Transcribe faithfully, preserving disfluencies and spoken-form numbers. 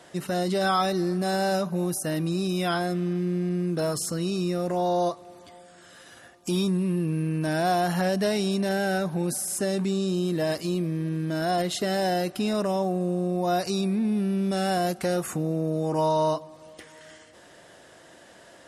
فجعلناه سميعا بصيرا إنا هديناه السبيل إما شاكرا وإما كفورا